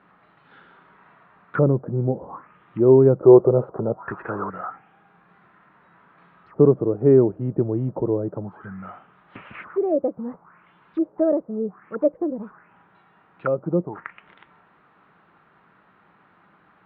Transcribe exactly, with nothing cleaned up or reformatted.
かの国もようやくおとなしくなってきたようだ。そろそろ兵を引いてもいい頃合いかもしれんな。失礼いたします。ピストーラスにお客様です。客だと？